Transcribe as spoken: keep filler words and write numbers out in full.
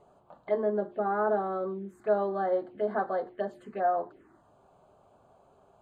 And then the bottoms go like, they have like this to go